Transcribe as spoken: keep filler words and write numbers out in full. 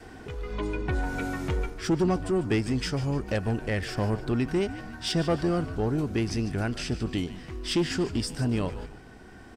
শুধুমাত্র বেইজিং শহর এবং এর শহরতলিতে সেবা দেওয়ার পরেও বেইজিং গ্র্যান্ড সেতুটি শীর্ষ স্থানীয়